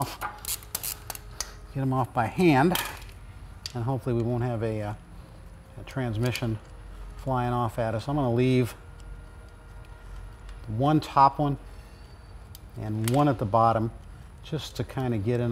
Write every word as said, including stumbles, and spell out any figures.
Get them off by hand, and hopefully we won't have a, uh, a transmission flying off at us. I'm going to leave one top one and one at the bottom just to kind of get in